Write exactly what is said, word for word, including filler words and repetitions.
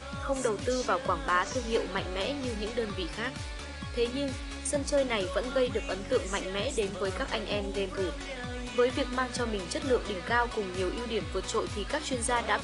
không đầu tư vào quảng bá thương hiệu mạnh mẽ như những đơn vị khác. Thế nhưng, sân chơi này vẫn gây được ấn tượng mạnh mẽ đến với các anh em game thủ. Với việc mang cho mình chất lượng đỉnh cao cùng nhiều ưu điểm vượt trội thì các chuyên gia đã